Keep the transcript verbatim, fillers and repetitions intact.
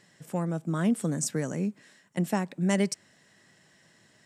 form of mindfulness, really. In fact, meditation